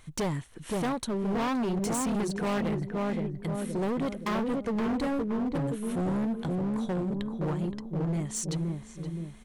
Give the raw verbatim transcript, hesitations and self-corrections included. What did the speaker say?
Death felt a longing to see his garden, and floated out of the window in the form of a cold white mist.